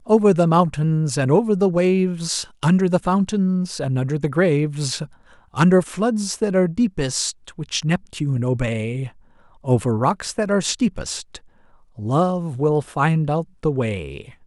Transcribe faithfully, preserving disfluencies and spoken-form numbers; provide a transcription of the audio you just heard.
Over the mountains and over the waves, under the fountains and under the graves, under floods that are deepest, which Neptune obey, over rocks that are steepest, love will find out the way.